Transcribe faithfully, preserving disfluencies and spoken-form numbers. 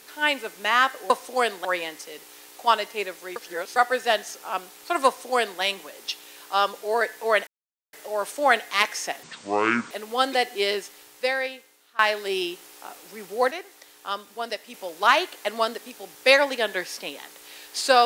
kinds of math or foreign-oriented quantitative research represents um, sort of a foreign language um, or, or, an, or a foreign accent, right. And one that is very highly uh, rewarded, um, one that people like, and one that people barely understand. So